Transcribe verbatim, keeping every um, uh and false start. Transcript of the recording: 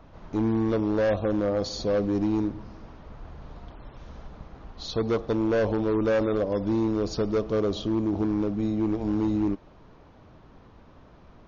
إن الله مع الصابرين صدق الله مولانا العظيم وصدق رسوله النبي الأمي